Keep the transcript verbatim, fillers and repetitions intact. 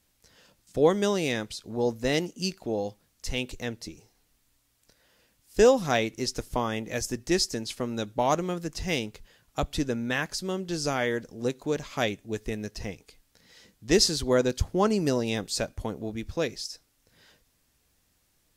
four milliamps will then equal tank empty. Fill height is defined as the distance from the bottom of the tank up to the maximum desired liquid height within the tank. This is where the twenty milliamp set point will be placed.